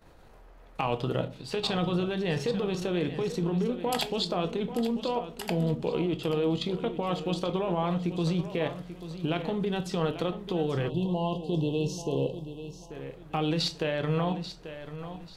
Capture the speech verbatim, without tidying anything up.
Autodrive. Se c'è una cosa del genere, se doveste avere questi problemi qua, spostate il punto un po', io ce l'avevo circa qua, spostatelo avanti così che la combinazione trattore rimorchio deve essere all'esterno